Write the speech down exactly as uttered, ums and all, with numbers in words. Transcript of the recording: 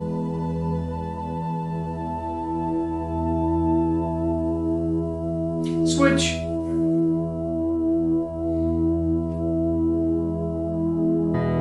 Switch.